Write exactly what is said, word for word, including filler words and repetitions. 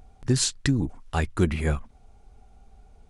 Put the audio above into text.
This too I could hear.